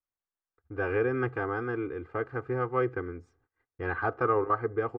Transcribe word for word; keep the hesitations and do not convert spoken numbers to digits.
ده غير ان كمان ال- الفاكهة فيها فيتامينز. يعني حتى لو الواحد بياخد